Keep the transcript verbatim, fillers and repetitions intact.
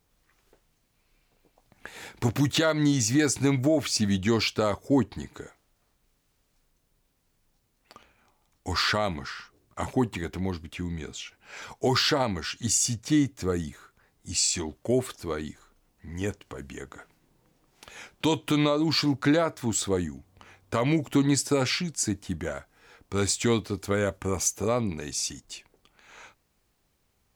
По путям неизвестным вовсе ведешь ты охотника. О Шамыш, охотник это может быть и умерший. О Шамыш, из сетей твоих, из селков твоих нет побега. Тот, кто нарушил клятву свою, тому, кто не страшится тебя, простерта твоя пространная сеть.